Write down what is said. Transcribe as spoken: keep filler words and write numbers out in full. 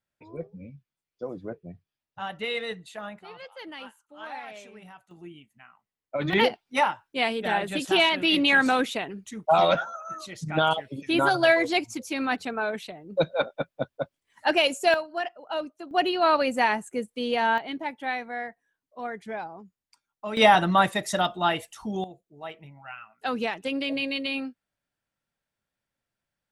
He's with me. He's always with me. Uh, David Scheinkampf. David's a nice boy. I actually have to leave now. Oh, do you? Yeah. Yeah, he yeah, does. He can't to, be near just, emotion. Too oh, it's just not, he's he's allergic to too much emotion. Okay, so what Oh, the, what do you always ask? Is the uh, impact driver or drill? Oh, yeah, the My Fix It Up Life tool lightning round. Oh, yeah. Ding, ding, ding, ding, ding.